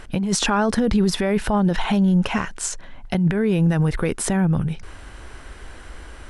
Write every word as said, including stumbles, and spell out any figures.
In his childhood, he was very fond of hanging cats and burying them with great ceremony.